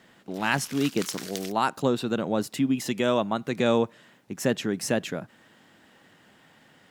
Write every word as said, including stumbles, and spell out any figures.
last week. It's a lot closer than it was two weeks ago, a month ago, et cetera, et cetera.